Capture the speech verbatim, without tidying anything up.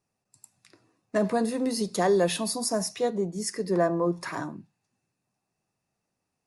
D'un point de vue musical, la chanson s'inspire des disques de la Motown.